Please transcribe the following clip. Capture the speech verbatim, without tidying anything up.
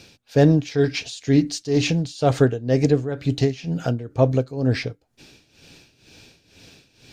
Fenchurch Street Station suffered a negative reputation under public ownership.